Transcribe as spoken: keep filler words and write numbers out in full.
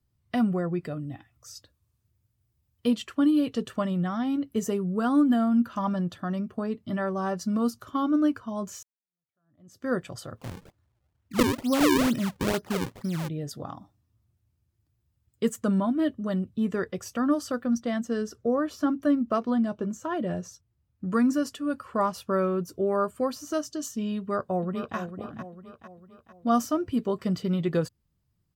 and where we go next. Age twenty-eight to twenty-nine is a well-known common turning point in our lives, most commonly called in spiritual circles, but well-known in therapeutic community as well. It's the moment when either external circumstances or something bubbling up inside us brings us to a crossroads or forces us to see we're already at one. While some people continue to go